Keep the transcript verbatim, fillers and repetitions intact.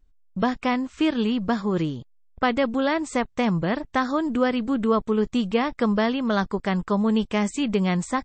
Bahkan Firly Bahuri, pada bulan September tahun dua ribu dua puluh tiga kembali melakukan komunikasi dengan saksi